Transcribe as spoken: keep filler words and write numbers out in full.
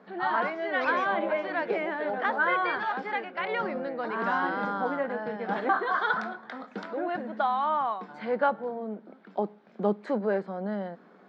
다리는 확실하게, 확실하게. 깠을 때는 확실하게 깔려고 입는 거니까. 아, 거기다 대고 이렇게 말해. 너무 예쁘다. 제가 본 어, 너튜브에서는